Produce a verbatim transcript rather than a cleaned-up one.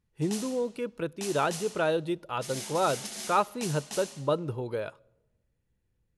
हिंदुओं के प्रति राज्य प्रायोजित आतंकवाद काफी हद तक बंद हो गया।